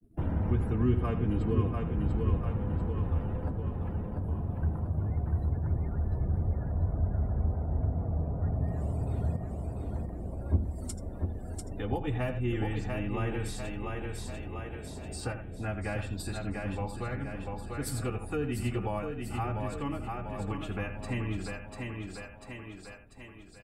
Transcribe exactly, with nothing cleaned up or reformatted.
With the roof open as well, open as well, open as well. Yeah, what we have here what is the latest, the latest, the latest sat navigation system from Volkswagen. Volkswagen. This has got a thirty gigabyte hard disk on it, of which about ten is about ten is about ten is about ten is about